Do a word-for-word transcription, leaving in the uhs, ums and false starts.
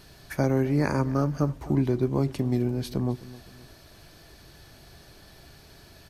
فراری عمم هم پول داده وای که میدونسته ما